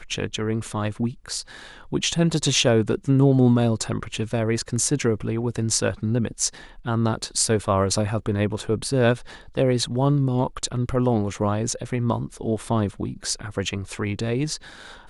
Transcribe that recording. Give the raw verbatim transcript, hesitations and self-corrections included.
temperature during five weeks, which tended to show that the normal male temperature varies considerably within certain limits, and that, so far as I have been able to observe, there is one marked and prolonged rise every month or five weeks, averaging three days,